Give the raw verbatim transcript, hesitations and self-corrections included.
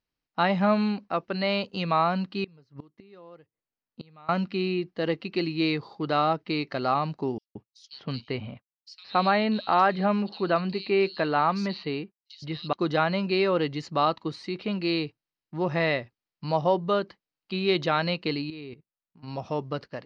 آئے ہم اپنے ایمان کی مضبوطی اور ایمان کی ترقی کے لیے خدا کے کلام کو سنتے ہیں۔ سامعین، آج ہم خداوند کے کلام میں سے جس بات کو جانیں گے اور جس بات کو سیکھیں گے وہ ہے محبت کیے جانے کے لیے محبت کریں۔